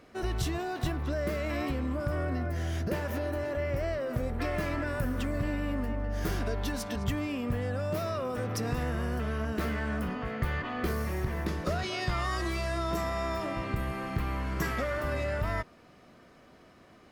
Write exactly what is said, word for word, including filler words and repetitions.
The children playing, running, laughing at every game. I'm dreaming, just a dreaming all the time. Oh yeah, oh yeah, oh yeah.